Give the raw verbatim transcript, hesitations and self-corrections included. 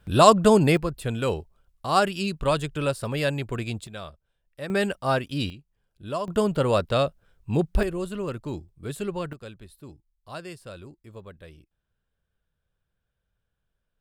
Lockdown నేపథ్యంలో RE ప్రాజెక్టుల సమయాన్ని పొడిగించిన ఎంఎన్ఆర్ఈ, లాక్డౌన్ తర్వాత ముప్పై రోజుల వరకు వెసులుబాటు కల్పిస్తూ ఆదేశాలు ఇవ్వబడ్డాయి.